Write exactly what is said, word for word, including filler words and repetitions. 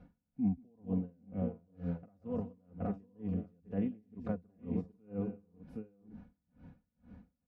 порваны, разорваны, разные люди давили друг от друга. Вот, вот,